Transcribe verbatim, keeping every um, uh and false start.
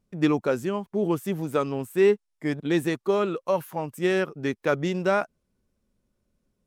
de l'occasion pour aussi vous annoncer que les écoles hors frontières de Cabinda